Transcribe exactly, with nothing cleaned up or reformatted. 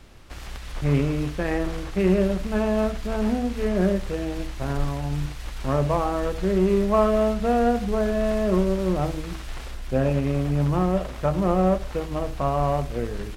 He sent his messenger to town where Barbary was a dwelling, saying, come up to my father's